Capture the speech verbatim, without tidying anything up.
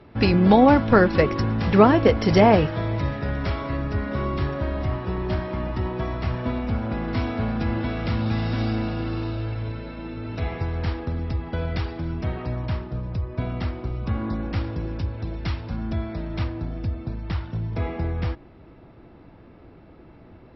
Be more perfect. Drive it today.